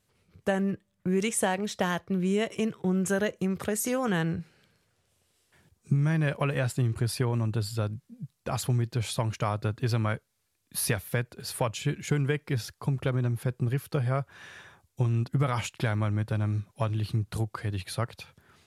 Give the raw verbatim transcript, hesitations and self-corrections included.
Dann würde ich sagen, starten wir in unsere Impressionen. Meine allererste Impression, und das ist das, womit der Song startet, ist einmal sehr fett. Es fährt schön weg, es kommt gleich mit einem fetten Riff daher und überrascht gleich mal mit einem ordentlichen Druck, hätte ich gesagt.